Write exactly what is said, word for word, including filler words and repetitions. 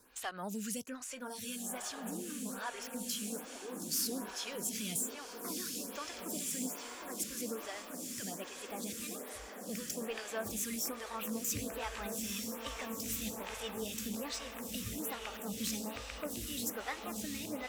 Récemment, vous vous êtes lancé dans la réalisation d'innombrables sculptures, de somptueuses créations. Alors il est temps de trouver la solution pour exposer vos œuvres, comme avec les étagères Calex. Vous trouvez nos offres et solutions de rangement sur Ikea point F R. Et comme tout faire pour vous aider à être bien chez vous est plus important que jamais, profitez jusqu'au vingt-quatre mai de notre